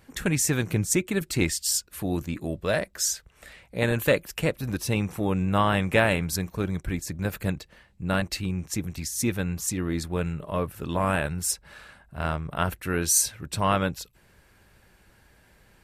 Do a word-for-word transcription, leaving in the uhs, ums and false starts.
twenty-seven consecutive tests for the All Blacks, and in fact captained the team for nine games, including a pretty significant nineteen seventy-seven series win over the Lions um, after his retirement.